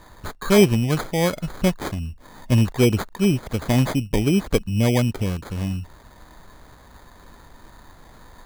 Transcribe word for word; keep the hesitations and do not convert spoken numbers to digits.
Craven was for affection. In his greatest grief, the fancied belief that no one cared for him.